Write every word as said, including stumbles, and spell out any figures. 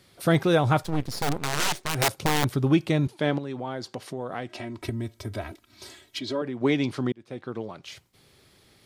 Frankly, I'll have to wait to see what my wife might have planned for the weekend family-wise before I can commit to that. She's already waiting for me to take her to lunch.